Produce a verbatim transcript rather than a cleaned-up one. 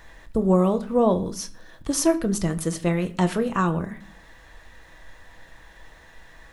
The world rolls, the circumstances vary every hour.